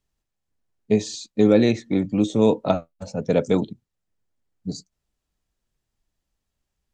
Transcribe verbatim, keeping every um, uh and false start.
Es, el ballet es incluso hasta terapéutico.